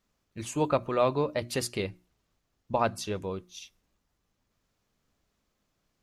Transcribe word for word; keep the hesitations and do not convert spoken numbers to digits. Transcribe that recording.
Il suo capoluogo è České Budějovice.